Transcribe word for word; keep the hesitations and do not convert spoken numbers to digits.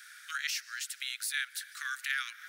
Issuers to be exempt, carved out.